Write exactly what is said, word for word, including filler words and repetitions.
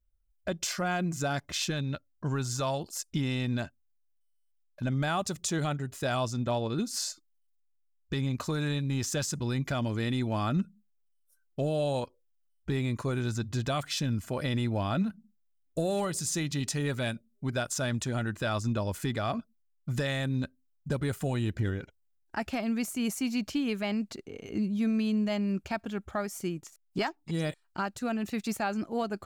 a transaction results in an amount of two hundred thousand dollars being included in the assessable income of anyone or being included as a deduction for anyone, or it's a C G T event with that same two hundred thousand dollars figure, then there'll be a four-year period. Okay, and with the C G T event, you mean then capital proceeds, yeah? Yeah. Uh, two hundred fifty thousand dollars or the